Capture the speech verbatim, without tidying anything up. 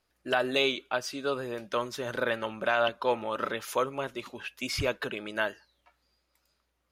La ley ha sido desde entonces renombrada como "Reforma de Justicia Criminal".